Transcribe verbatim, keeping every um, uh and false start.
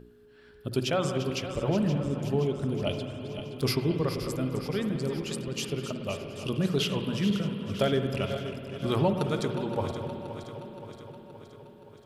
На той час з ведучих перегонів було двоє кандидатів. Тож у виборах президента України взяли участь двадцять чотири кандидати. Серед них лише одна жінка – Наталія Вітренко. Загалом кандидатів було багато.